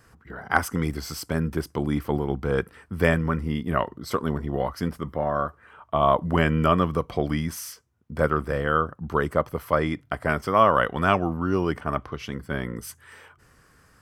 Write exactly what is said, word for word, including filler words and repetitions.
you're asking me to suspend disbelief a little bit. Then when he, you know, certainly when he walks into the bar, uh, when none of the police that are there break up the fight, I kind of said, all right, well, now we're really kind of pushing things.